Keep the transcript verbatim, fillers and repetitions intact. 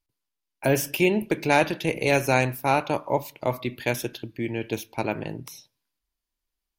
Als Kind begleitete er seinen Vater oft auf die Pressetribüne des Parlaments.